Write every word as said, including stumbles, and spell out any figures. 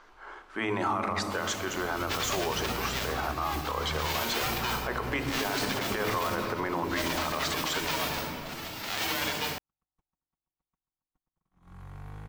Viiniharrastajaksi kysyi häneltä suositusta ja hän antoi sellaisen. Aika pitkään sitten kerroin, että minun viiniharrastukseni